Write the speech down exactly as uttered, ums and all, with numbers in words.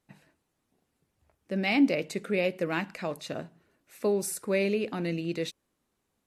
The mandate to create the right culture falls squarely on a leadership.